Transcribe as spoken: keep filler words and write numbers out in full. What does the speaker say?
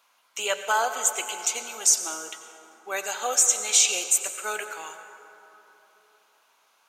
The above is the continuous mode, where the host initiates the protocol.